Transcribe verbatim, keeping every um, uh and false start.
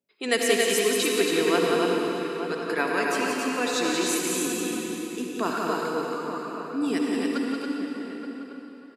И на всякий случай подняла ноги. Под кроватью пошились свиньи. И пахло. Нет, под